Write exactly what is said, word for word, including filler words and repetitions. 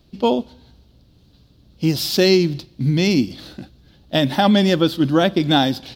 people, he has saved me. And how many of us would recognize